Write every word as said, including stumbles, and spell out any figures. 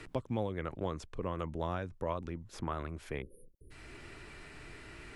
Buck Mulligan at once put on a blithe, broadly smiling face.